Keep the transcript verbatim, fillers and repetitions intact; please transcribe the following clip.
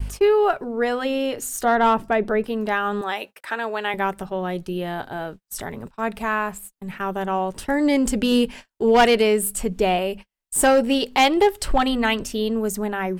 to really start off by breaking down like kind of when I got the whole idea of starting a podcast and how that all turned into be what it is today. So the end of twenty nineteen was when I